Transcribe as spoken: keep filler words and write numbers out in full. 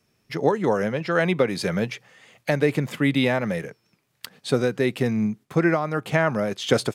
or your image or anybody's image, and they can three D animate it so that they can put it on their camera. It's just a